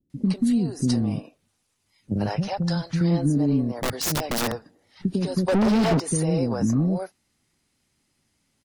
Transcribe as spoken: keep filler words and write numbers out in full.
confused to me. But I kept on transmitting their perspective because what they had to say was more